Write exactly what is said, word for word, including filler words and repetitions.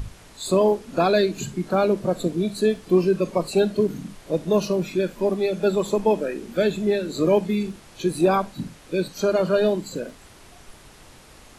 Są dalej w szpitalu pracownicy, którzy do pacjentów odnoszą się w formie bezosobowej. Weźmie, zrobi czy zjadł. To jest przerażające.